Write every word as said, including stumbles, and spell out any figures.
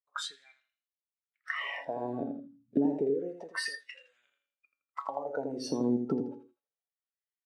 Lääkeyritykset organisoitu